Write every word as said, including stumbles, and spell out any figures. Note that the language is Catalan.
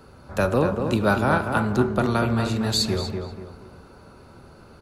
Tador divagar endut per la imaginació.